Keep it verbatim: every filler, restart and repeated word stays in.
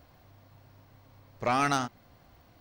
ಪ್ರಾಣ